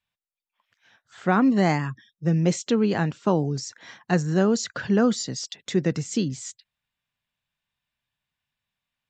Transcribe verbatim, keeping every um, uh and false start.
From there, the mystery unfolds as those closest to the deceased